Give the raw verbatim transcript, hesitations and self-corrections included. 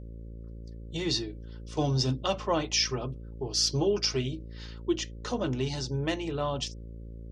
Yuzu forms an upright shrub or small tree which commonly has many large